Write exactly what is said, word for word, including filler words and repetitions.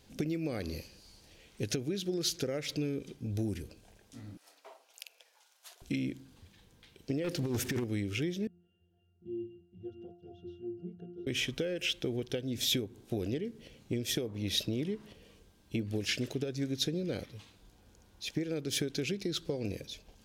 понимание. Это вызвало страшную бурю. И у меня это было впервые в жизни. И я столкнулся с людьми, которые считают, что вот они все поняли, им все объяснили, и больше никуда двигаться не надо. Теперь надо все это жить и исполнять.